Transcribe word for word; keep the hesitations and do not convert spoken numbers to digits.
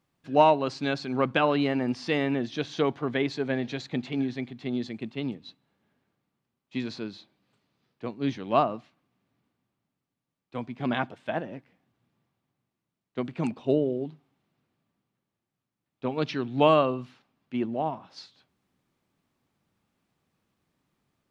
lawlessness and rebellion and sin is just so pervasive, and it just continues and continues and continues. Jesus says, don't lose your love. Don't become apathetic. Don't become cold. Don't let your love be lost.